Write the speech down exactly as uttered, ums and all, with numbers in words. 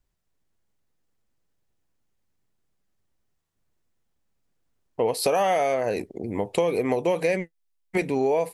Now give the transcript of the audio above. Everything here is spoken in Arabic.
هو الصراحة الموضوع الموضوع جامد، وهو